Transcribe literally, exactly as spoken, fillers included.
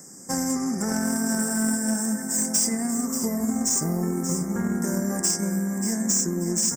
鲜活手印的情缘诉说。